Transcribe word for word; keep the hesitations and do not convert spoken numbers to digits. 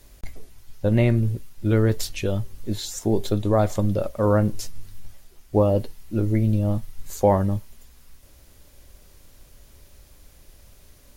The name Luritja is thought to derive from the Arrernte word "lurinya", "foreigner".